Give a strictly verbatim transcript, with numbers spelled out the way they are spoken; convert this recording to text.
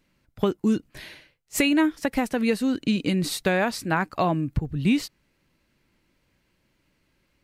brød ud. Senere så kaster vi os ud i en større snak om populisme.